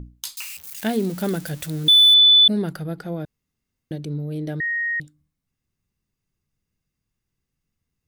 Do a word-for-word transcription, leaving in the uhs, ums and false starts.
Ayi Mukama Katonda, kuuma Kabaka wa Bernard Muwenda.